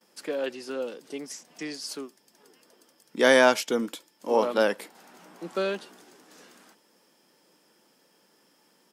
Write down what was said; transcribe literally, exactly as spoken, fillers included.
diese Dings, dieses zu... Ja, ja, stimmt. Oh, ähm, Lag. Umfeld.